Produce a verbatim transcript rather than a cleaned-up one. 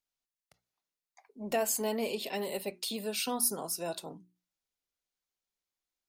Das nenne ich eine effektive Chancenauswertung.